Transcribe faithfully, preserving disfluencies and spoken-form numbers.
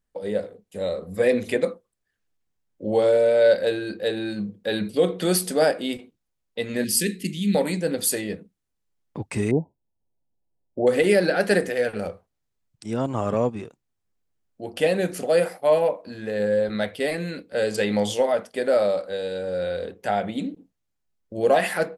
وهي كفان كده. والبلوت تويست بقى ايه؟ ان الست دي مريضة نفسيا، اوكي. وهي اللي قتلت عيالها. يا نهار ابيض. وكانت رايحة لمكان آه، زي مزرعة كده، آه، تعابين، ورايحة